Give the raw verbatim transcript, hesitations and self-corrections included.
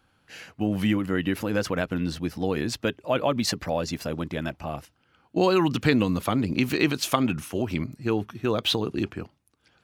will view it very differently. That's what happens with lawyers. But I'd, I'd be surprised if they went down that path. Well, it'll depend on the funding. If if it's funded for him, he'll he'll absolutely appeal.